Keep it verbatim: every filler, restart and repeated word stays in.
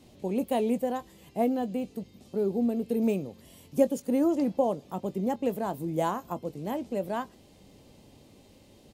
πολύ καλύτερα έναντι του προηγούμενου τριμήνου. Για τους κρυούς λοιπόν, από τη μια πλευρά δουλειά, από την άλλη πλευρά